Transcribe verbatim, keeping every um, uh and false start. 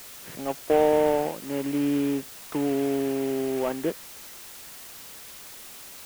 Singapore nearly two hundred.